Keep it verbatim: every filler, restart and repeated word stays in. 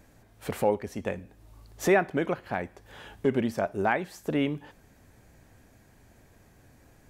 verfolgen Sie dann. Sie haben die Möglichkeit, über unseren Livestream